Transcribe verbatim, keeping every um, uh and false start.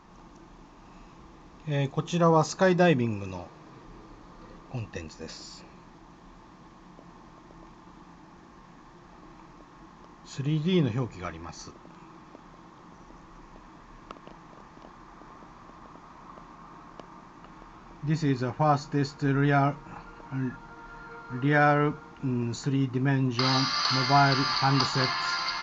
えー、こちらはスカイダイビングのコンテンツです。 スリーディー の表記があります。This is the fastest real, real um, three-dimension mobile handset